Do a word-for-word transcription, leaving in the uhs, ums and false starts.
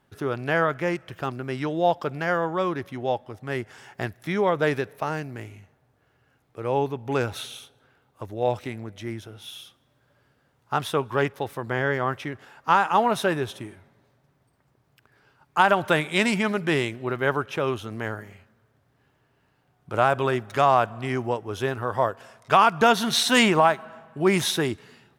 through a narrow gate to come to me. You'll walk a narrow road if you walk with me, and few are they that find me. But oh, the bliss of walking with Jesus. I'm so grateful for Mary, aren't you? I, I want to say this to you. I don't think any human being would have ever chosen Mary. But I believe God knew what was in her heart. God doesn't see like we see.